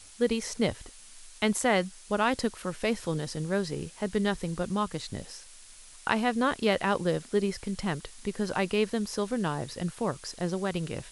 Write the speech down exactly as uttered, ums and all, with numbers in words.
Liddy sniffed, and said what I took for faithfulness in Rosie had been nothing but mawkishness. I have not yet outlived Liddy's contempt because I gave them silver knives and forks as a wedding gift.